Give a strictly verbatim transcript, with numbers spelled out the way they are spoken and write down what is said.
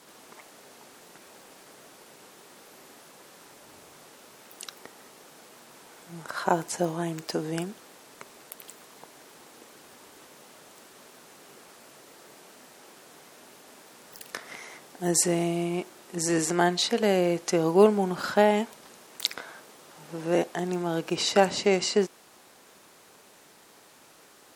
אחר צהריים טובים. אז זה זמן של תרגול מונחה, ואני מרגישה שיש